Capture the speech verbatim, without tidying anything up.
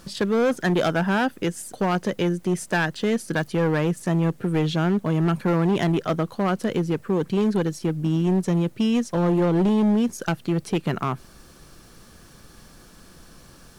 vegetables, and the other half is quarter is the starches, so that's your rice and your provision or your macaroni, and the other quarter is your proteins, whether it's your beans and your peas or your lean meats after you're taken off.